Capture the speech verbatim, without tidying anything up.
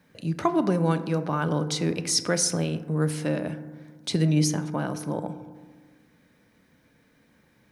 You probably want your bylaw to expressly refer to the New South Wales law.